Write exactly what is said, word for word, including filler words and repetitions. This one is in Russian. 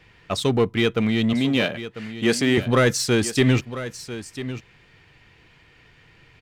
особо при этом ее не меняя. Если их брать с, с теми же...